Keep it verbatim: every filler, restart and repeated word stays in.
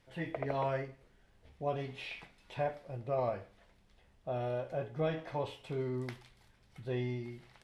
T P I one inch tap and die uh, at great cost to the